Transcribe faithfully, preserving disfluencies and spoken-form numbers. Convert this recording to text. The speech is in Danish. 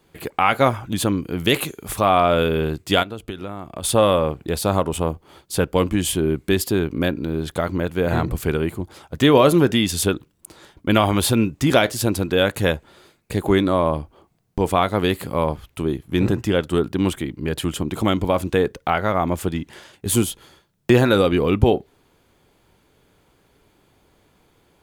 Akker ligesom væk fra øh, de andre spillere, og så, ja, så har du så sat Brøndbys øh, bedste mand øh, skakmat ved at have mm. ham på Federico. Og det er jo også en værdi i sig selv. Men når man sådan direkte Santander kan, kan gå ind og buffe Akker væk, og du ved, vinde mm. den direkte duel, det er måske mere tvivlsomt. Det kommer an på, hvilken dag Akker rammer, fordi jeg synes, det han lavede op i Aalborg,